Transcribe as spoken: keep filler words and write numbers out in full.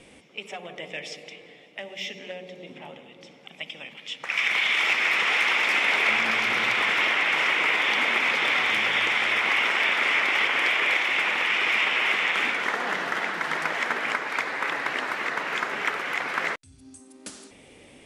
It's our diversity, and we should learn to be proud of it. Thank you very much.